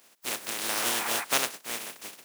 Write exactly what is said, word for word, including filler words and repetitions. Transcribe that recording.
يعني اللعيبة فلتت منك دي.